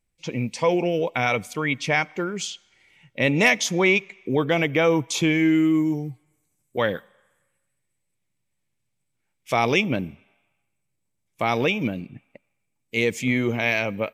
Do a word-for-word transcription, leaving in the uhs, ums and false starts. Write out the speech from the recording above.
in total out of three chapters. And next week, we're going to go to where? Philemon. Philemon. If you have